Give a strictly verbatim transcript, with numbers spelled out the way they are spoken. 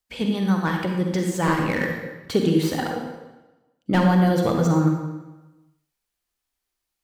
pitying the lack of the desire to do so. No one knows what was on